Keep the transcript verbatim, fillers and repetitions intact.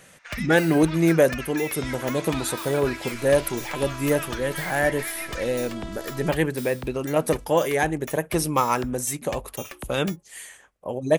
من ودني بقت بتلقط النغمات الموسيقية والكوردات والحاجات ديت، وبقيت عارف آم، دماغي بت- بقت لا تلقائي يعني بتركز مع المزيكا اكتر، فاهم؟ ولكن